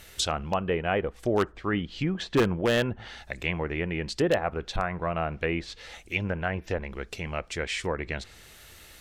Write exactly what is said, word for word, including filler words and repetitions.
On Monday night, a four three Houston win, a game where the Indians did have the tying run on base in the ninth inning, but came up just short against